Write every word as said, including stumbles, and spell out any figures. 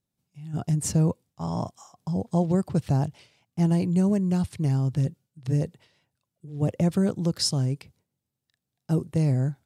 You know, and so I'll, I'll, I'll work with that. And I know enough now that, that whatever it looks like out there,